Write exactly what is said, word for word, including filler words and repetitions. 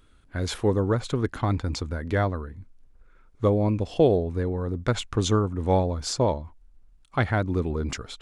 As for the rest of the contents of that gallery, though on the whole they were the best preserved of all I saw, I had little interest.